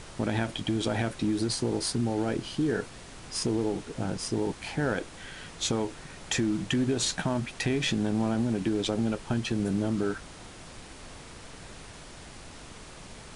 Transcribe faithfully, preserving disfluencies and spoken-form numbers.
what I have to do is I have to use this little symbol right here. It's a little, uh, it's a little caret. So to do this computation, then what I'm going to do is I'm going to punch in the number